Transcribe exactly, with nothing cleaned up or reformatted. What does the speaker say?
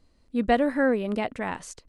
You better hurry and get dressed.